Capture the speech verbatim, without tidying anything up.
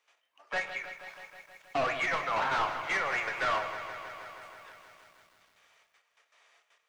Thank you. Oh, you don't know how. You don't even know.